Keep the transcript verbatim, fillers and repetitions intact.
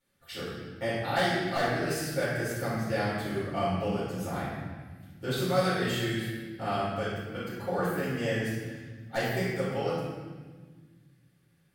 And I, I really suspect this comes down to um, bullet design. There's some other issues, uh, but, but the core thing is, I think the bullet